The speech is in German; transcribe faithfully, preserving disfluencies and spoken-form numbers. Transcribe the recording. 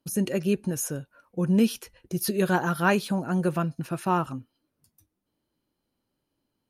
sind Ergebnisse und nicht die zu ihrer Erreichung angewandten Verfahren.